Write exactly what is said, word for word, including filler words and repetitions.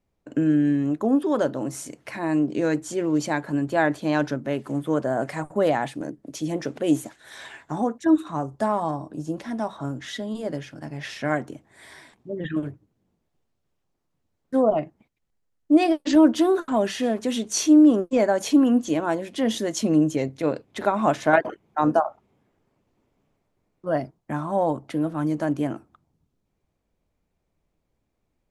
嗯，工作的东西，看要记录一下，可能第二天要准备工作的开会啊什么，提前准备一下。然后正好到已经看到很深夜的时候，大概十二点，那个时候，对，那个时候正好是就是清明节到清明节嘛，就是正式的清明节，就就刚好十二点刚到，对，然后整个房间断电了。